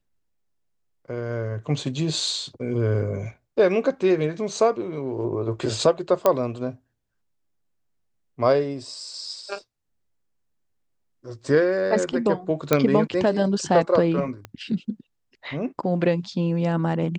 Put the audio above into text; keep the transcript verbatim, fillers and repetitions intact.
É, como se diz? É, é, nunca teve, ele não sabe o, o que sabe o que está falando, né? Mas Mas até que daqui a bom. pouco Que também bom eu que tenho tá que dando estar certo aí tratando. Hum? com o branquinho e a amarelo.